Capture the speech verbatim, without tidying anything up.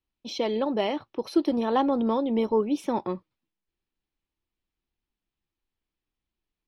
Michel Lambert, pour soutenir l'amendement numéro huit cent un.